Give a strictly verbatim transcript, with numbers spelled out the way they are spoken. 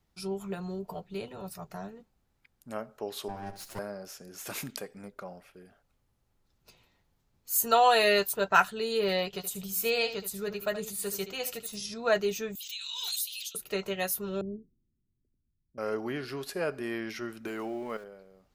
toujours le mot complet, là, on s'entend. Là. Ouais, pour sauver du temps, c'est, c'est une technique qu'on fait. Sinon, euh, tu m'as parlé euh, que tu lisais, que tu jouais des fois à des jeux de société. Est-ce que tu joues à des jeux vidéo ou c'est quelque chose qui t'intéresse moins? Euh, oui, je joue aussi à des jeux vidéo. Euh,